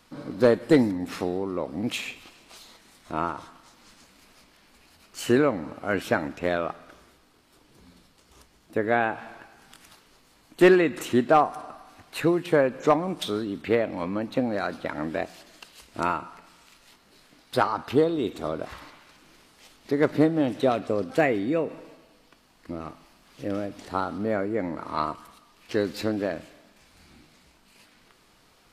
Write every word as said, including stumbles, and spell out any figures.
在定伏龙去啊，骑龙而上天了。这个这里提到秋阙庄子一篇，我们正要讲的啊杂篇里头的这个篇名叫做在右啊，因为它没有用了啊，就存在